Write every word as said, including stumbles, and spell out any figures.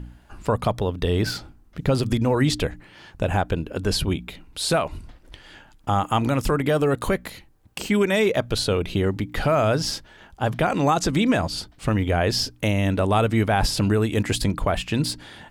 for a couple of days because of the nor'easter that happened this week. So uh, I'm going to throw together a quick Q and A episode here because I've gotten lots of emails from you guys, and a lot of you have asked some really interesting questions.